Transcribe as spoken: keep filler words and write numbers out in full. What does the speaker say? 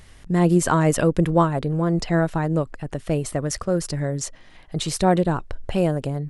Maggie's eyes opened wide in one terrified look at the face that was close to hers, and she started up, pale again.